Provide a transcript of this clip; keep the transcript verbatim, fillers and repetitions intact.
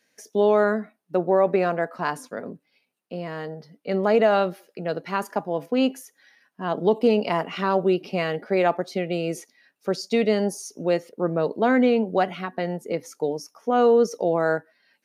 explore the world beyond our classroom. And in light of, you know, the past couple of weeks, uh, looking at how we can create opportunities for students with remote learning, what happens if schools close or